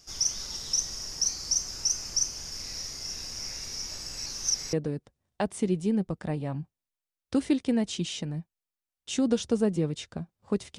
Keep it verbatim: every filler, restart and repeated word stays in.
Следует от середины по краям. Туфельки начищены. Чудо, что за девочка, хоть в